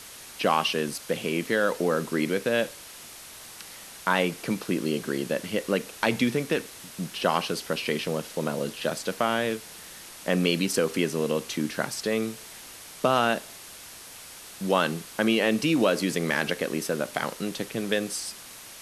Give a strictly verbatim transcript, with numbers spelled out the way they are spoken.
Josh's behavior or agreed with it, I completely agree that, he, like, I do think that Josh's frustration with Flamel is justified, and maybe Sophie is a little too trusting, but one, I mean, and Dee was using magic at least as a fountain to convince